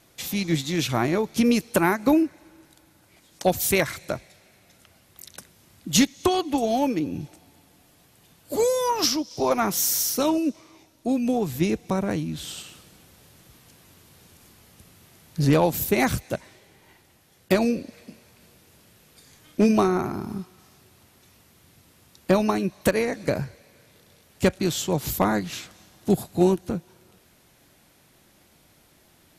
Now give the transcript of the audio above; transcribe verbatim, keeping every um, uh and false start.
filhos de Israel que me tragam oferta. De todo homem cujo coração o mover para isso. Quer dizer, a oferta é um, uma, é uma entrega que a pessoa faz por conta